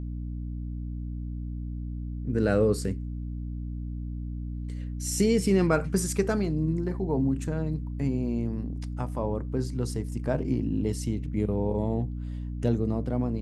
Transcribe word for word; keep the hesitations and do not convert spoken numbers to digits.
de la doce. Sí, sin embargo, pues es que también le jugó mucho en- em, a favor pues los safety car y le sirvió de alguna otra manera.